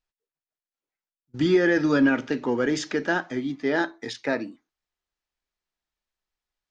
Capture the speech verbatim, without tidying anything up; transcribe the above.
Bi ereduen arteko bereizketa egitea eskari.